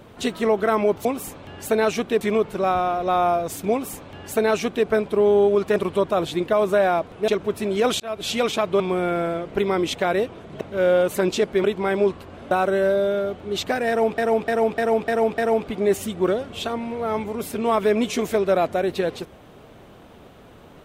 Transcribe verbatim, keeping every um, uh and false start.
ce kilograme smuls, să ne ajute ținut la, la smuls, să ne ajute pentru ulterior total. Și din cauza aia, cel puțin el și, și el și-a dorit prima mișcare, să începem ritm mai mult, dar mișcarea era un, era un, era un, era un, era un, era un pic nesigură și am, am vrut să nu avem niciun fel de ratare, ceea ce